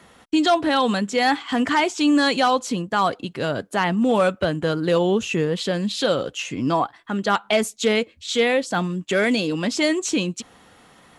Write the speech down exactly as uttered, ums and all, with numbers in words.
听众朋友，我们今天很开心呢，邀请到一个在墨尔本的留学生社群哦，他们叫 S J Share Some Journey。我们先请